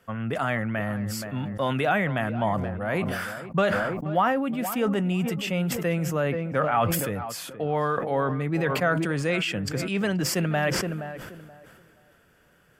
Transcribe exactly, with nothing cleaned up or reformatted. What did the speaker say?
Um, the Iron Man's Iron Man. on the Iron Man model, right? But why would you feel the need to change things like their outfits or or maybe their characterizations? Because even in the cinematic, cinematic,